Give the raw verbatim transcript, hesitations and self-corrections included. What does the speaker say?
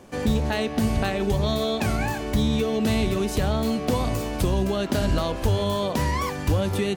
你爱不爱我？你有没有想过做我的老婆？我觉